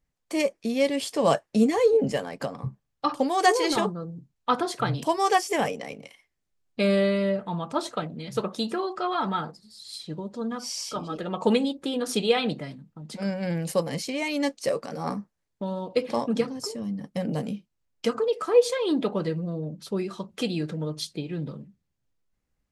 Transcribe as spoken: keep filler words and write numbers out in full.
て言える人はいないんじゃないかな。あ、友達でしょ？そうなんだ。あ、確かに。友達ではいないね。ええあ、まあ確かにね。そうか、起業家はまあ仕事仲間とか、知り、まあコミュニティの知り合いみたいな感じうか。んうん、そうだね。知り合いになっちゃうかな。あーえ、友逆、達はいない。え、何？逆に会社員とかでもそういうはっきり言う友達っているんだね。